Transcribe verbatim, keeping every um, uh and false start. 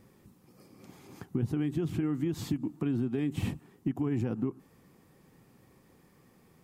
O excelentíssimo senhor vice-presidente e corregedor,